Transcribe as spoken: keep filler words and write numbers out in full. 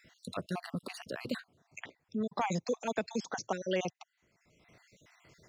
Olette hakenut kesätöitä. No kai se aika tuskasta oli, että